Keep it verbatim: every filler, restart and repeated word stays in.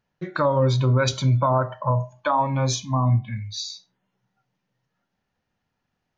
It covers the western part of the Taunus Mountains.